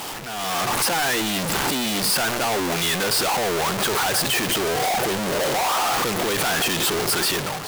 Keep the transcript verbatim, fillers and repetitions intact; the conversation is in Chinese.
那在第三到五年的时候，我们就开始去做规模化、更规范去做这些东西。